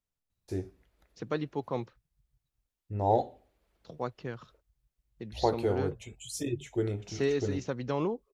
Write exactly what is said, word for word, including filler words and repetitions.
Si. C'est pas l'hippocampe. Non. Trois cœurs. Et du Trois sang cœurs, ouais. bleu. Tu, tu sais, tu connais. Je te jure que tu C'est, c'est- il connais. s'habille dans l'eau?